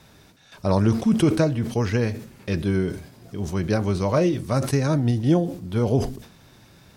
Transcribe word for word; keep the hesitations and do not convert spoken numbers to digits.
Alors le coût total du projet est de, ouvrez bien vos oreilles, vingt et un millions d'euros.